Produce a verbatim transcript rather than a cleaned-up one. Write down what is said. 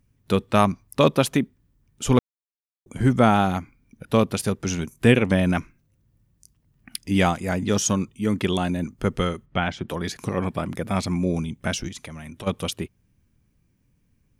Tota, toivottavasti sulle hyvää, toivottavasti olet pysynyt terveenä. Ja, ja jos on jonkinlainen pöpö päässyt, olisi korona tai mikä tahansa muu, niin pääsy iskemään, niin toivottavasti